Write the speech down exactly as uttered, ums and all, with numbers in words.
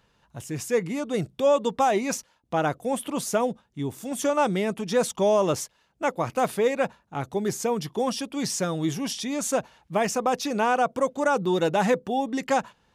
a ser seguido em todo o país para a construção e o funcionamento de escolas. Na quarta-feira, a Comissão de Constituição e Justiça vai sabatinar a Procuradora da República,